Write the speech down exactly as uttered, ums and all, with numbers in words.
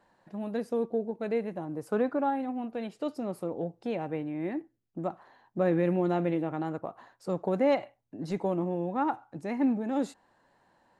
本当にそういう広告が出てたんで、それくらいの本当に一つのその大きいアベニュー、バ、バイウェルモーナアベニューだかなんだか、そこで事故の方が全部の